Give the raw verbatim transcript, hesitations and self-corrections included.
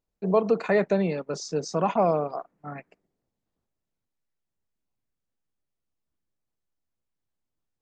برضك حاجة تانية بس الصراحة معاك.